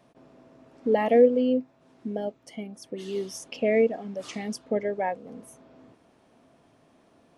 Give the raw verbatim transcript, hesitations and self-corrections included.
Latterly, milk tanks were used, carried on the transporter wagons.